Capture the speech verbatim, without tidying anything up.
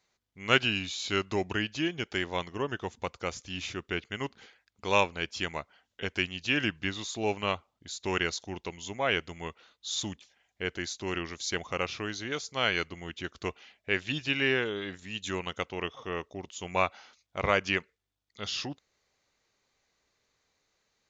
Надеюсь, э, добрый день. Это Иван Громиков, подкаст «Еще пять минут». Главная тема этой недели, безусловно, история с Куртом Зума. Я думаю, суть этой истории уже всем хорошо известна. Я думаю, те, кто э, видели э, видео, на которых э, Курт Зума ради шутки